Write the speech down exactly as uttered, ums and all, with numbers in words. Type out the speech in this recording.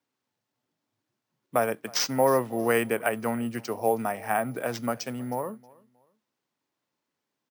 but it's more of a way that I don't need you to hold my hand as much anymore.